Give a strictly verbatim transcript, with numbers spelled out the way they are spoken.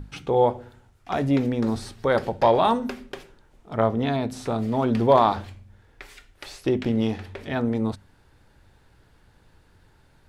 что один минус p пополам равняется ноль целых две десятых в степени n минус